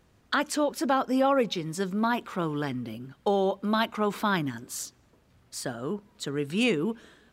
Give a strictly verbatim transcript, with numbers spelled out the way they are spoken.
I talked about the origins of micro-lending, or microfinance. So, to review,